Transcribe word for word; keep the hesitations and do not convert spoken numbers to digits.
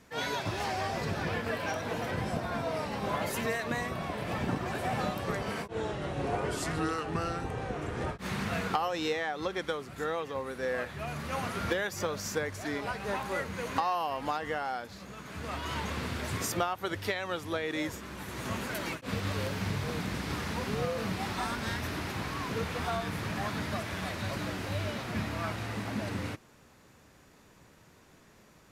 See that, man? See that, man? Oh yeah, look at those girls over there. They're so sexy. Oh my gosh. Smile for the cameras, ladies.